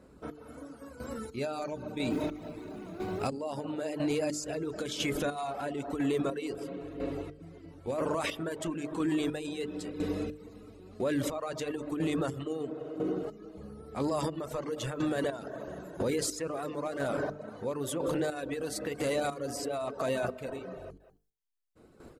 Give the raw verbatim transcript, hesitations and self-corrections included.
يا ربي اللهم إني أسألك الشفاء لكل مريض، والرحمة لكل ميت، والفرج لكل مهموم. اللهم فرج همنا ويسر أمرنا وارزقنا برزقك يا رزاق يا كريم.